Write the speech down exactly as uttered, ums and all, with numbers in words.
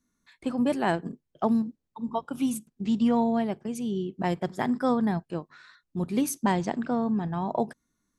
Thế không biết là ông ông có cái vi- video hay là cái gì bài tập giãn cơ nào, kiểu một list bài giãn cơ mà nó ok